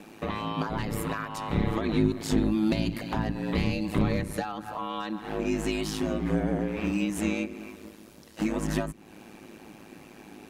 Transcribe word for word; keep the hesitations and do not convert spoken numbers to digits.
My life's not for you to make a name for yourself on easy sugar, easy. He was just